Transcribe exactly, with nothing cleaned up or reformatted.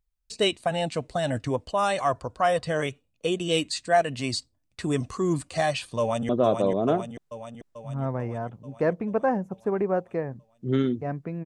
Estate Financial Planner to apply our proprietary eighty-eight strategies to improve cash flow on your मजा आता होगा ना। हाँ भाई यार, कैंपिंग पता है सबसे बड़ी बात क्या है? हम्म कैंपिंग